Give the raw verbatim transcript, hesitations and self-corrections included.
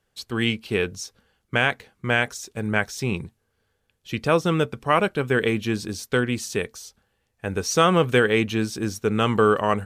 three kids, Mac, Max, and Maxine. She tells him that the product of their ages is thirty-six, and the sum of their ages is the number on